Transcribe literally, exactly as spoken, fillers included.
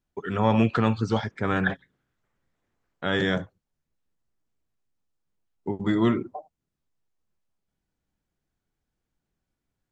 ان هو ممكن انقذ واحد كمان. ايوه. وبيقول